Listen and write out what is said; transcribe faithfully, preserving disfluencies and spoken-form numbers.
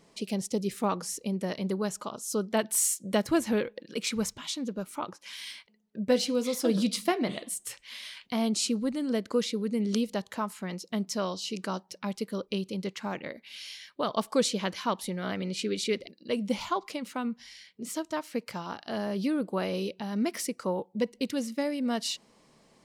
she can study frogs in the in the West Coast. So that's that was her, like she was passionate about frogs. But she was also a huge feminist. And she wouldn't let go, she wouldn't leave that conference until she got Article eight in the Charter. Well, of course, she had helps, you know, I mean, she would, she would like, the help came from South Africa, uh, Uruguay, uh, Mexico, but it was very much